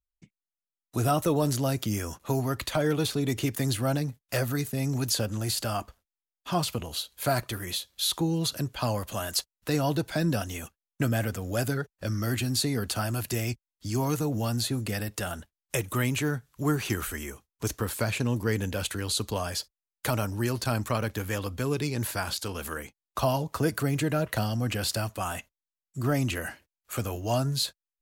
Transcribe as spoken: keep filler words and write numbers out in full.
Without the ones like you, who work tirelessly to keep things running, everything would suddenly stop. Hospitals, factories, schools, and power plants, they all depend on you. No matter the weather, emergency, or time of day, you're the ones who get it done. At Grainger, we're here for you with professional-grade industrial supplies. Count on real-time product availability and fast delivery. Call, click Grainger dot com, or just stop by. Grainger, for the ones